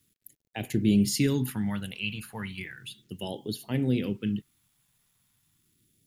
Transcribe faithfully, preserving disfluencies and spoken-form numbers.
After being sealed for more than eighty-four years, the vault was finally opened